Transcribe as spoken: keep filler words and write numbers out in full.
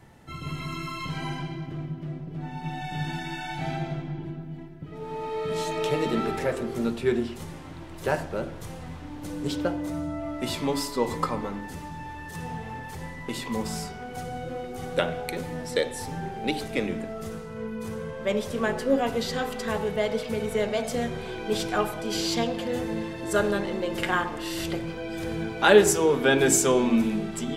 Ich kenne den Betreffenden natürlich. Jasper, nicht wahr? Ich muss durchkommen. Ich muss. Danke, setzen. Nicht genügen. Wenn ich die Matura geschafft habe, werde ich mir die Servette nicht auf die Schenkel, sondern in den Kragen stecken. Also, wenn es um die